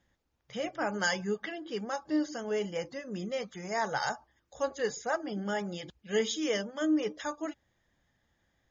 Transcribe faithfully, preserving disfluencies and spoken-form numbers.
대반나 유크레인기 막등성의 레드 미네 줘야라 콘츠 서밍만이 러시아 멍미 타고